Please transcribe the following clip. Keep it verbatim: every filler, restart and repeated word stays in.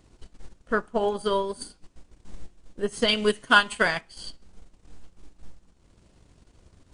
proposals. The same with contracts.